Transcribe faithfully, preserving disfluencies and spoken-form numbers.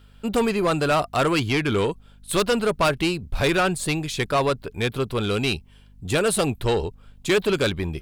పంతొమ్మిది వందల అరవై ఏడులో స్వతంత్ర పార్టీ భైరాన్ సింగ్ షెకావత్ నేతృత్వంలోని జనసంఘ్తో చేతులు కలిపింది.